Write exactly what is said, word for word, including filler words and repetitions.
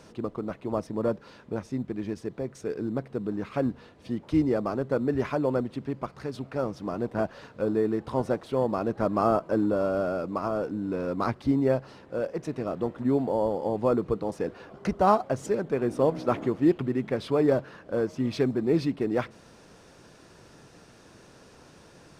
كما كنا نحكيو مع سي مراد بن حسين بي دي جي سيبكس، المكتب اللي حل في كينيا معناتها ملي حل اون ملتيبلي بار ثلاثة عشر و خمسطاش معناتها لي ترانزاكسيون معناتها مع ال مع ال مع كينيا اتسيتيرا. دونك اليوم اون فوا لو بوتونسيال. قطاع اسي انتيريسون باش نحكيو فيه قبيليك شويه. سي هشام بن ناجي كان يحكي